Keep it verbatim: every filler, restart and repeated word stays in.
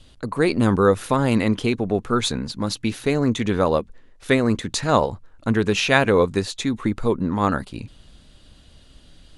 A great number of fine and capable persons must be failing to develop, failing to tell, under the shadow of this too prepotent monarchy.